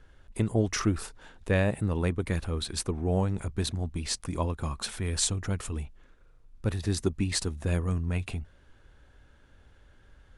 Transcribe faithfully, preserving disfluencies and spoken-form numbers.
In all truth, there in the labor ghettos is the roaring, abysmal beast the oligarchs fear so dreadfully, but it is the beast of their own making.